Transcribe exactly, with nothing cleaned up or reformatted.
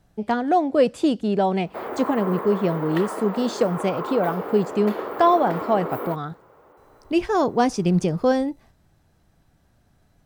甲弄过铁记录呢，这款的违规行为，司机上济会去有人开一张九万块的罚单。你好，我是林静芬。